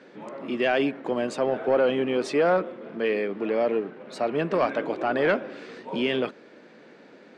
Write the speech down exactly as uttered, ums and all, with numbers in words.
Y de ahí comenzamos por Avenida Universidad, eh, Boulevard Sarmiento hasta Costanera, y en los